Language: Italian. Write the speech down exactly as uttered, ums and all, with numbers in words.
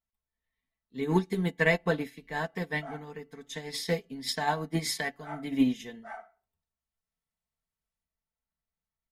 Le ultime tre qualificate vengono retrocesse in Saudi Second Division.